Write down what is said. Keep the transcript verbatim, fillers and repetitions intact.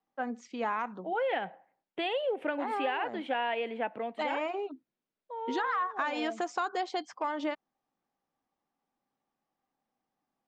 frango desfiado. Uia, tem o frango é. desfiado já, ele já pronto? Tem. Já? Oh. já, aí você só deixa descongelar.